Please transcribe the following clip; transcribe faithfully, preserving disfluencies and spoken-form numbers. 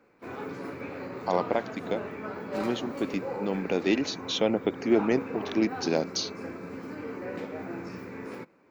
A la pràctica, només un petit nombre d'ells són efectivament utilitzats.